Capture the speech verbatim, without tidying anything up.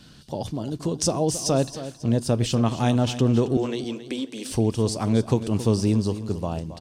Braucht mal eine kurze Auszeit. Und jetzt habe ich schon nach einer Stunde ohne ihn Babyfotos angeguckt und vor Sehnsucht geweint.